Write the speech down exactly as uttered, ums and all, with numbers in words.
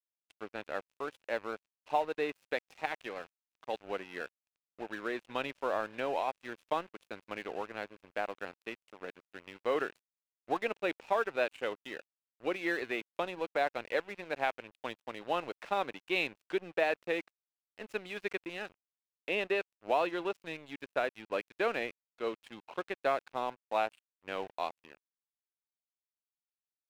present our first ever holiday spectacular called What a Year, where we raise money for our No Off Years Fund, which sends money to organizers in battleground states to register new voters. We're going to play part of that show here. What a Year is a funny look back on everything that happened in twenty twenty-one with comedy, games, good and bad takes, and some music at the end. And if, while you're listening, you decide you'd like to donate, go to crooked dot com slash no off year.